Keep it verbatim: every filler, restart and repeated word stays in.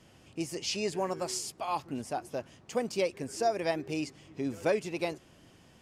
is that she is one of the Spartans. That's the twenty-eight Conservative M Ps who voted against